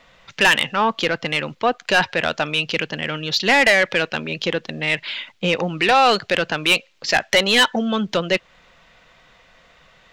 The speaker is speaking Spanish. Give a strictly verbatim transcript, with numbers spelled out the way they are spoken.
planes, ¿no? Quiero tener un podcast, pero también quiero tener un newsletter, pero también quiero tener eh, un blog, pero también, o sea, tenía un montón de